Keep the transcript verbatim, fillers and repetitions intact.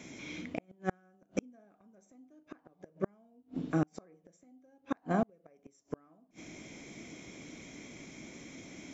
And uh, in the on the center part of the brown, uh, sorry, the center part uh, whereby it is brown,